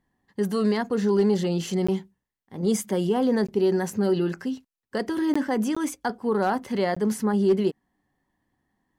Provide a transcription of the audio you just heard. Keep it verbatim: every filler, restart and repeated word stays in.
с двумя пожилыми женщинами. Они стояли над переносной люлькой, которая находилась аккурат рядом с моей дверью.